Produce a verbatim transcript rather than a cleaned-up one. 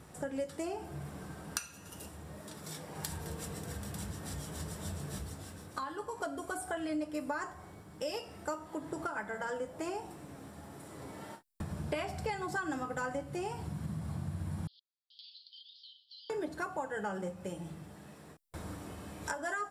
कर लेते हैं। आलू को कद्दूकस कर लेने के बाद एक कप कुट्टू का आटा डाल देते हैं। टेस्ट के अनुसार नमक डाल देते हैं। मिर्च का पाउडर डाल देते हैं। अगर आप